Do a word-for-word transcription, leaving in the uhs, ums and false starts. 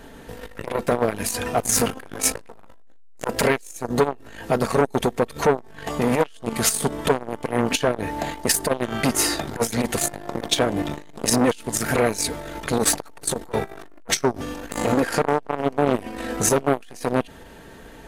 Ратаваліся ад зыркага святла. Затрэсся дом ад грукату падкоў, і вершнікі сутонна прымчалі і сталі біць бязлітасна мячамі і змешваць з граззю тлустых пацукоў. Чуў, яны храбрымі былі, забыўшыся на